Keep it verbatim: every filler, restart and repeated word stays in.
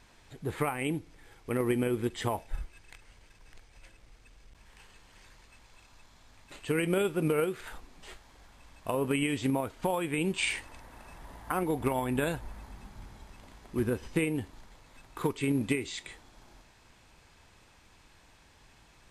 the frame when I remove the top. To remove the roof, I will be using my five inch angle grinder with a thin cutting disc.